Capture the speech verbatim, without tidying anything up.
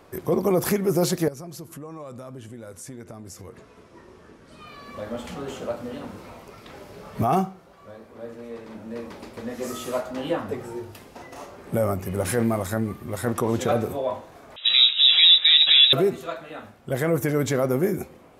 קודם כל נתחיל בזה שקריאת ים סוף לא נועדה בשביל להציל את עם ישראל. אולי משהו זה שירת מרים. מה? אולי זה כנגד שירת מרים. לא הבנתי, ולכן מה? לכן קוראים את שירת דוד? שירת דוד? לכן לא תראו את שירת דוד?